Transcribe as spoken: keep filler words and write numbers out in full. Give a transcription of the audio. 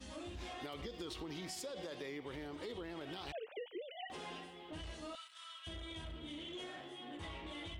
Now get this, when he said that to Abraham, Abraham had not